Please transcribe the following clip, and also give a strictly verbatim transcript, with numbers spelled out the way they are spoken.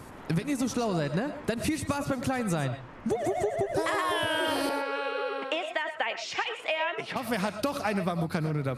Wenn ihr so schlau seid, ne? Dann viel Spaß beim Kleinsein. Wupp, wupp, wupp, wupp. Ah, ist das dein Scheiß Ernst? Ich hoffe, er hat doch eine Bambuskanone dabei.